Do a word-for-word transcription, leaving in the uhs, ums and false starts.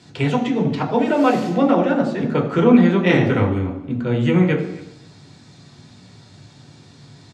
계속 지금 자범이란 말이 두 번 나오지 않았어요? 그러니까 그런 해석도 네. 있더라고요. 그러니까 이재명 대표